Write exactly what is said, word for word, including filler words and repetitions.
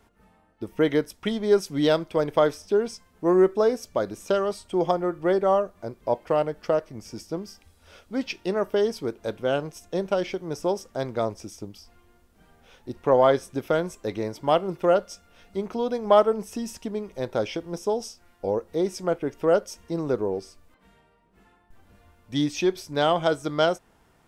The frigate's previous V M twenty-five steers were replaced by the Ceros two hundred radar and optronic tracking systems, which interface with advanced anti-ship missiles and gun systems. It provides defense against modern threats, including modern sea-skimming anti-ship missiles or asymmetric threats in littorals. These ships now has the mass